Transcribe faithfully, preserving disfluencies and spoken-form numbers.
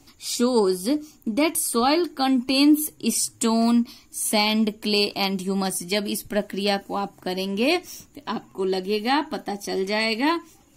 shows that soil contains stone, sand, clay and humus। जब इस प्रक्रिया को आप करेंगे तो आपको लगेगा, पता चल जाएगा